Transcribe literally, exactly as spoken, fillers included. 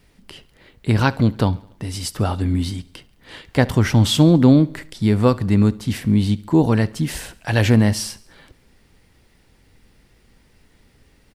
et racontant des histoires de musique. Quatre chansons donc qui évoquent des motifs musicaux relatifs à la jeunesse.